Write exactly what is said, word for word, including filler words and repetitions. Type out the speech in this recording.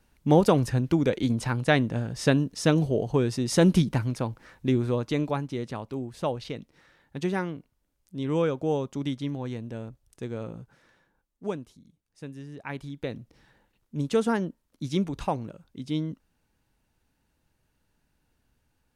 某种程度的隐藏在你的 生, 生活或者是身体当中，例如说肩关节角度受限。那就像你如果有过足底筋膜炎的这个问题，甚至是 I T band， 你就算已经不痛了，已经